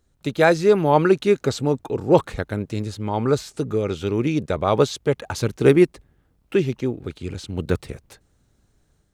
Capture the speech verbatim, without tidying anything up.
تِکیازِ معاملہٕ کہِ قٕسمٕک رۄخ ہٮ۪کن تُہنٛدِس معاملس تہٕ غٲر ضروٗری دباوس پٮ۪ٹھ اثر ترٲوِتھ، تُہۍ ہیٚکِو ؤکیٖلس مُدت ہٮ۪تھ ۔